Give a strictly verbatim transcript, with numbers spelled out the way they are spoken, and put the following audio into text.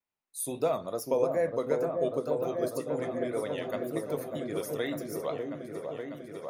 Судан располагает богатым опытом в области урегулирования конфликтов и миростроительства.